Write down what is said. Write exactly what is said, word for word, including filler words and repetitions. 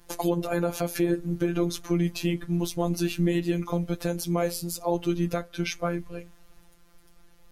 Aufgrund einer verfehlten Bildungspolitik muss man sich Medienkompetenz meistens autodidaktisch beibringen.